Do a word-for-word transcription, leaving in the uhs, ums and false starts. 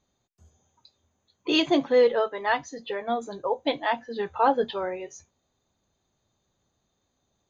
These include open access journals and open access repositories.